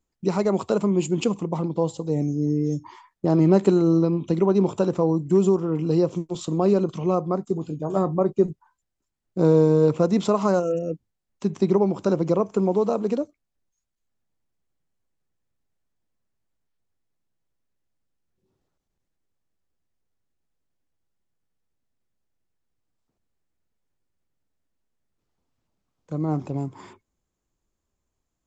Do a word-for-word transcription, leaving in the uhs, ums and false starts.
دي حاجة مختلفة مش بنشوفها في البحر المتوسط يعني. يعني هناك التجربة دي مختلفة، والجزر اللي هي في نص المية اللي بتروح لها بمركب وترجع لها بمركب. آه، فدي بصراحة تجربة مختلفة. جربت الموضوع ده قبل كده؟ تمام تمام.